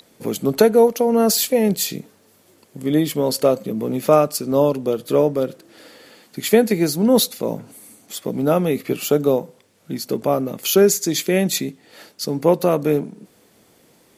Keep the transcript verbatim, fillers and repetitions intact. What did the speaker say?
No tego uczą nas święci. Mówiliśmy ostatnio, Bonifacy, Norbert, Robert. Tych świętych jest mnóstwo. Wspominamy ich pierwszego listopada. Wszyscy święci są po to, aby